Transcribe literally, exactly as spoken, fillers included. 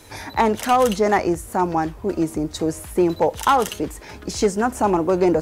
And Kylie Jenner is someone who is into simple outfits. She's not someone we're going to